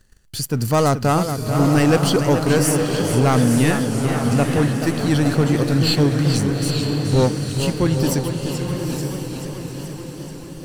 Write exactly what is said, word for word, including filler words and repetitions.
Przez te dwa lata był najlepszy okres dla mnie, dla polityki, jeżeli chodzi o ten show business, bo ci politycy,